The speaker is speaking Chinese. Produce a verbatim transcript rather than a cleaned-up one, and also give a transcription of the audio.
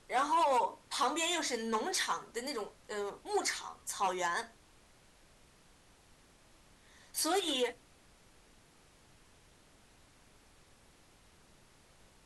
然后旁边又是农场的那种呃牧场草原，所以